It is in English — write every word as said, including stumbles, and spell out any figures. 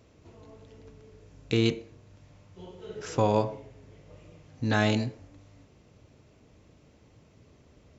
eight four nine